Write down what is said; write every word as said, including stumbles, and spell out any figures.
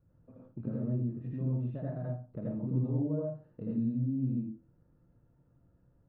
وكان عمال يفرش لهم الشقة، كان المفروض هو اللي